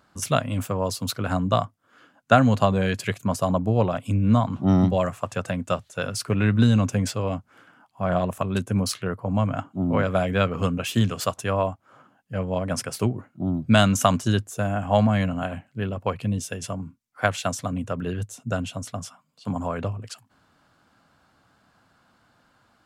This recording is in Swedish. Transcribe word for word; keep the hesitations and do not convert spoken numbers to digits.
inför vad som skulle hända. Däremot hade jag ju tryckt massa anabola innan. Mm. Bara för att jag tänkte att eh, skulle det bli någonting så har jag i alla fall lite muskler att komma med. Mm. Och jag vägde över hundra kilo så att jag, jag var ganska stor. Mm. Men samtidigt eh, har man ju den här lilla pojken i sig som självkänslan inte har blivit den känslan som man har idag liksom.